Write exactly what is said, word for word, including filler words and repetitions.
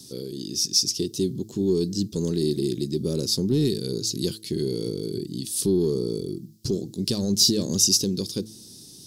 Euh, c'est, c'est ce qui a été beaucoup dit pendant les, les, les débats à l'Assemblée, euh, c'est-à-dire que euh, il faut, euh, pour garantir un système de retraite